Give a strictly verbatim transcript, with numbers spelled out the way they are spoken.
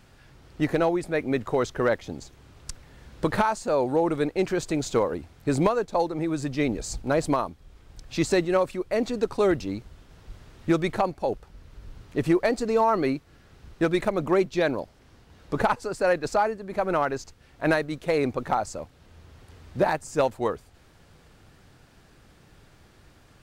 You can always make mid-course corrections. Picasso wrote of an interesting story. His mother told him he was a genius. Nice mom. She said, you know, if you enter the clergy, you'll become Pope. If you enter the army, you'll become a great general. Picasso said, I decided to become an artist, and I became Picasso. That's self-worth.